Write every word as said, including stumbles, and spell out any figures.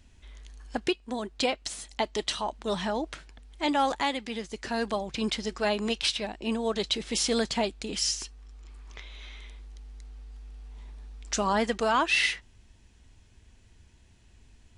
A bit more depth at the top will help, and I'll add a bit of the cobalt into the grey mixture in order to facilitate this. Dry the brush.